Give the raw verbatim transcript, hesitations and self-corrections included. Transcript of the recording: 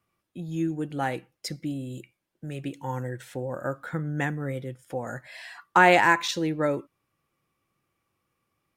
you would like to be maybe honored for or commemorated for. I actually wrote